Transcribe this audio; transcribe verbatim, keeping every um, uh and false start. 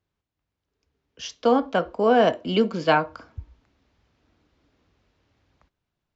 что такое люкзак